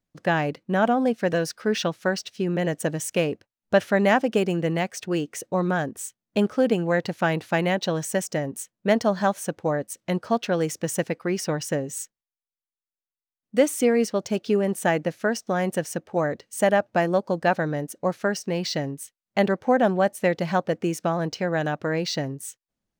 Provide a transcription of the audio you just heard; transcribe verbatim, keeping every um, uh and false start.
guide not only for those crucial first few minutes of escape, but for navigating the next weeks or months, including where to find financial assistance, mental health supports, and culturally specific resources. This series will take you inside the first lines of support set up by local governments or First Nations, and report on what's there to help at these volunteer-run operations.